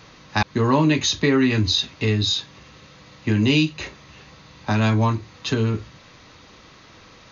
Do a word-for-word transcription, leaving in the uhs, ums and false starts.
Uh, your own experience is unique, and I want to